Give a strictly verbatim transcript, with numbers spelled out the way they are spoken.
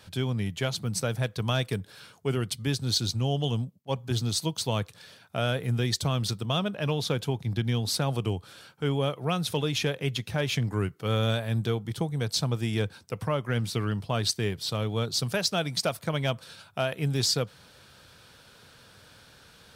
doing the adjustments they've had to make and whether it's business as normal and what business looks like uh, in these times at the moment, and also talking to Neil Salvador, who uh, runs Felicia Education Group, uh, and we'll be talking about some of the uh, the programs that are in place there. So uh, some fascinating stuff coming up uh, in this uh